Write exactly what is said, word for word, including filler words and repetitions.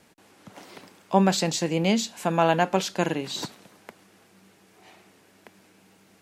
Home sense diners fa mal anar pels carrers.